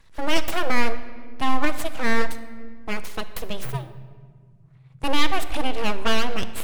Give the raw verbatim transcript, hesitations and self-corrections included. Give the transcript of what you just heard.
The Macho Man, though what she called, not fit to be seen. The neighbors pitied her very much,